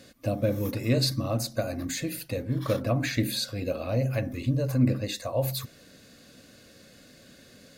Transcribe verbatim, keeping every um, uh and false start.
Dabei wurde erstmals bei einem Schiff der Wyker Dampfschiffsreederei ein behindertengerechter Aufzug